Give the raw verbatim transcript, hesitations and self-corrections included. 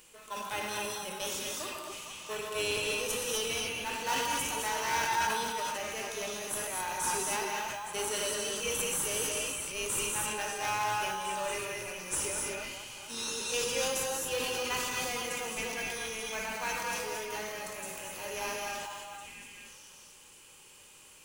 Company de México, porque ellos tienen una planta instalada muy importante aquí en nuestra ciudad. Desde el dos mil dieciséis es una planta de motores de transmisión y ellos tienen una gira en este momento aquí en Guanajuato. Yo ya con la secretaria